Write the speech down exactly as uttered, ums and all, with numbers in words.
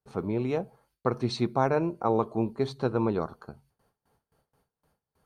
família participaren en la conquesta de Mallorca.